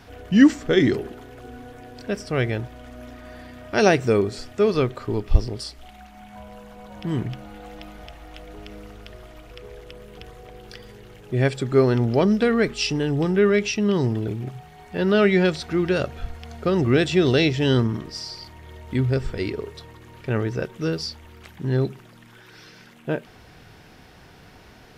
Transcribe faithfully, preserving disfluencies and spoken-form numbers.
You fail. Let's try again. I like those. Those are cool puzzles. Hmm. You have to go in one direction and one direction only. And now you have screwed up. Congratulations. You have failed. Can I reset this? Nope. Uh,